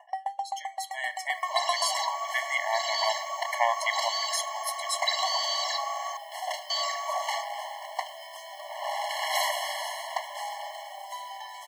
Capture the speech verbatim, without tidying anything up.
Students may attend public school within the Anne Arundel County Public Schools District.